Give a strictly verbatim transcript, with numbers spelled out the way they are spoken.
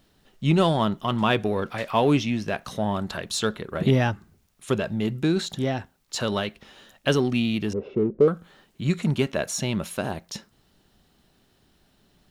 You know, on, on my board, I always use that Klon type circuit, right? Yeah. For that mid boost. Yeah. To like, as a lead, as a shaper, you can get that same effect